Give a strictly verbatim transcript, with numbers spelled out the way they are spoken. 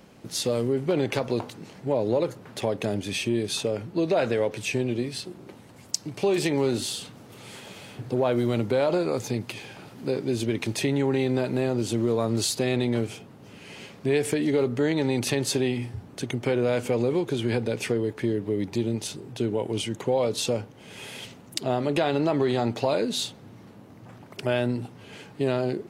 So we've been in a couple of, well, a lot of tight games this year, so look, they had their opportunities. Pleasing was the way we went about it. I think there's a bit of continuity in that now. There's a real understanding of the effort you've got to bring and the intensity to compete at A F L level, because we had that three-week period where we didn't do what was required. So, um, again, a number of young players and, you know,